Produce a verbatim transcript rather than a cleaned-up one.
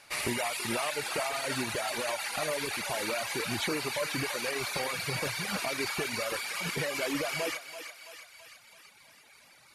We got the novice guys. We've got, well, I don't know what you call refs. I'm sure there's a bunch of different names for it. I'm just kidding, brother. And uh, you got Mike.